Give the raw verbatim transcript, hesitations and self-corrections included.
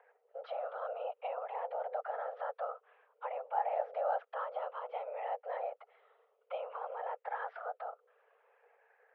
जेव्हा मी एवढ्या दूर दुकानात जातो आणि बरेच दिवस ताज्या भाज्या मिळत नाहीत तेव्हा मला त्रास होतो.